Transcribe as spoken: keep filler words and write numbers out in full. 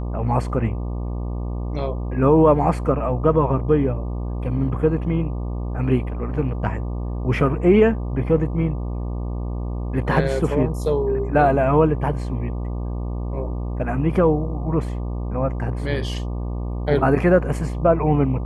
او معسكرين. اه. اللي هو معسكر او جبهه غربيه كان من بقياده مين؟ امريكا الولايات المتحده. وشرقيه بقياده مين؟ الاتحاد آه، السوفيتي. فرنسا و لا لا، هو الاتحاد السوفيتي. اه. كان امريكا و- وروسيا اللي هو الاتحاد السوفيتي. ماشي. حلو. وبعد كده اتاسست بقى الامم المتحده.